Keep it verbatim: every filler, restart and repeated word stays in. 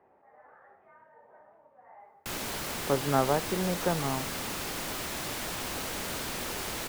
познавательный канал.